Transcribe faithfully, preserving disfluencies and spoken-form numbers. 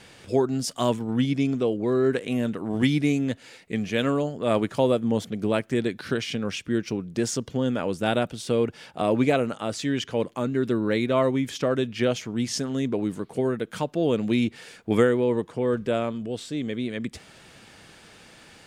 importance of reading the Word and reading in general. Uh, we call that the most neglected Christian or spiritual discipline. That was that episode. Uh, we got an, a series called Under the Radar we've started just recently, but we've recorded a couple, and we will very well record, um, we'll see, maybe maybe. T-